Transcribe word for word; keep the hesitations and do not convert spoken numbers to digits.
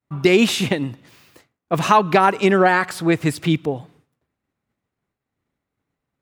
foundation of how God interacts with his people.